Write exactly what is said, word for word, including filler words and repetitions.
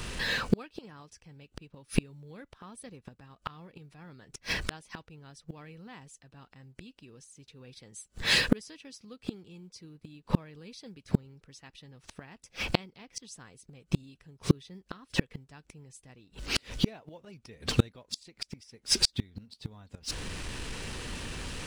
Working out can make people feel more positive about our environment, thus helping us worry less about ambiguous situations. Researchers looking into the correlation between perception of threat and exercise made the conclusion after conducting a study. Yeah, what they did, they got sixty-six students to either